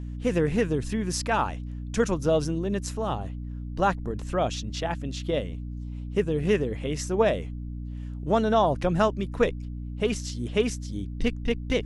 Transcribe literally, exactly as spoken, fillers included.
Hither, hither through the sky, turtle doves and linnets fly, blackbird, thrush, and chaffinch gay. Hither, hither, haste away. One and all, come help me quick. Haste ye, haste ye, pick, pick, pick.